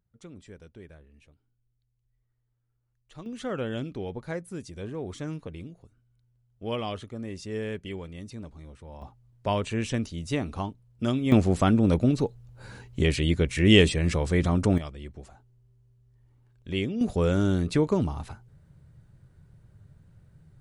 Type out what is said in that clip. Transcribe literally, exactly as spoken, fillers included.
正确的对待人生。成事的人躲不开自己的肉身和灵魂。我老是跟那些比我年轻的朋友说，保持身体健康，能应付繁重的工作，也是一个职业选手非常重要的一部分。灵魂就更麻烦。